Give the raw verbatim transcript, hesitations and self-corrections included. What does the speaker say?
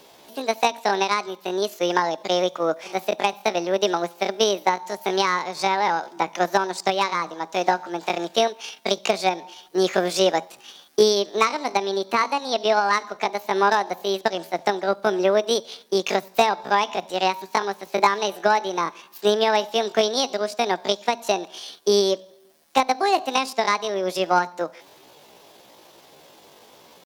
Mislim da seksualne radnice nisu imale priliku da se predstave ljudima u Srbiji, zato sam ja želeo da kroz ono što ja radim, a to je dokumentarni film, prikažem njihov život. I naravno da mi ni tada nije bilo lako kada sam morala da se izborim sa tom grupom ljudi i kroz ceo projekat, jer ja sam samo sa sedamnaest godina snimio ovaj film koji nije društveno prihvaćen. I kada budete nešto radili u životu,